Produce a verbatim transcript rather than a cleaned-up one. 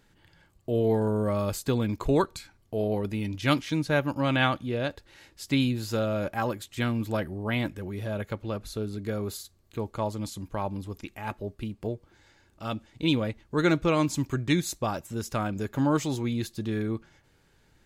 or uh, still in court, or the injunctions haven't run out yet. Steve's uh, Alex Jones-like rant that we had a couple episodes ago is still causing us some problems with the Apple people. Um, anyway, we're going to put on some produced spots this time. The commercials we used to do,